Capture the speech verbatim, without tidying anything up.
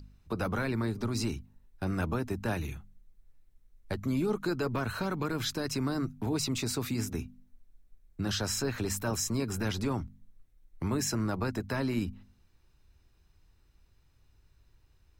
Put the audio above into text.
Подобрали моих друзей, Аннабет и Талию. От Нью-Йорка до Бар-Харбора в штате Мэн восемь часов езды. На шоссе хлестал снег с дождем. Мы с Аннабет и Талией